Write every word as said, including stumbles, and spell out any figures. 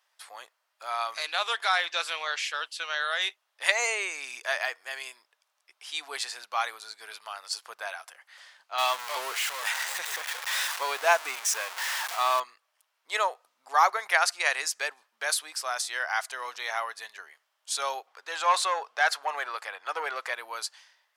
point. Um, Another guy who doesn't wear shirts, am I right? Hey! I, I, I mean, he wishes his body was as good as mine. Let's just put that out there. Um, oh, for sure. But with that being said, um, you know, Rob Gronkowski had his bed, best weeks last year after O J Howard's injury. So there's also, that's one way to look at it. Another way to look at it was,